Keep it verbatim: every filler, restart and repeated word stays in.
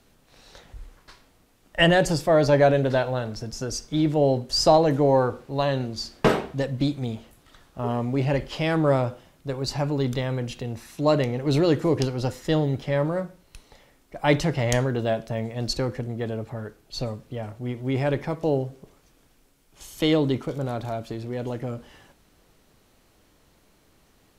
And that's as far as I got into that lens. It's this evil Soligor lens that beat me. Um, we had a camera that was heavily damaged in flooding, and it was really cool because it was a film camera. I took a hammer to that thing and still couldn't get it apart. So yeah, we, we had a couple failed equipment autopsies. We had like a